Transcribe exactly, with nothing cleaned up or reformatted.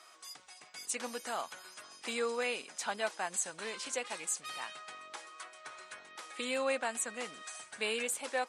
지금부터 브이오에이 저녁 방송을 시작하겠습니다. 브이오에이 방송은 매일 새벽